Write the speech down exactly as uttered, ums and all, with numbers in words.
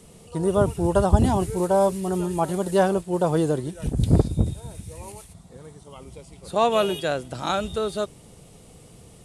কিন্তু এবার পুরোটা তো হয়নি, আমার পুরোটা মানে মাটি ফাটি দেওয়া হলে পুরোটা হয়ে যেত আর কি। সব আলু চাষ, ধান তো সব